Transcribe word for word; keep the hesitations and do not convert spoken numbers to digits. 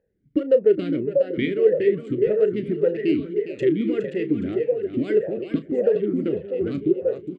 ఒప్పందం ప్రకారం payroll time శుభ్రపరిచే సిబ్బందికి చెల్లుబాటు చేయకుండా వాళ్లకు తక్కువ డబ్బులు ఇవ్వడం నాకు